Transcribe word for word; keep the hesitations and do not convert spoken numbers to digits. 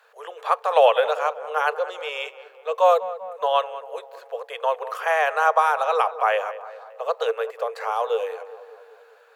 อุ้ยลุงพักตลอดเลยนะครับงานก็ไม่มีแล้วก็นอนอุ้ยปกตินอนบนแคร่หน้าบ้านแล้วก็หลับไปครับแล้วก็ตื่นมาอีกทีตอนเช้าเลยครับ